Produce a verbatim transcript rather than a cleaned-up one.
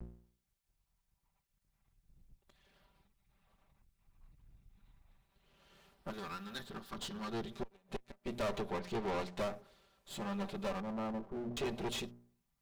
Allora, non è che lo faccio in modo ricorrente, è capitato qualche volta, sono andato a dare una mano qui in centro città,